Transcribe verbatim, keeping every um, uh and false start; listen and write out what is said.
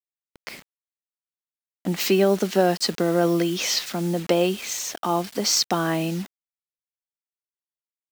and feel the vertebra release from the base of the spine,